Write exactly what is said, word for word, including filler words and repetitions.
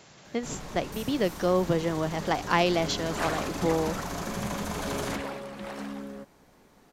Then like maybe the girl version will have like eyelashes or like bow.